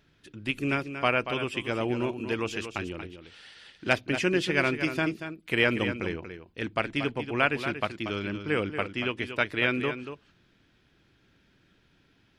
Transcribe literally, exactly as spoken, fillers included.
digna para todos y cada uno de los españoles. Las pensiones se garantizan creando empleo. El Partido Popular es el partido del empleo, el partido que está creando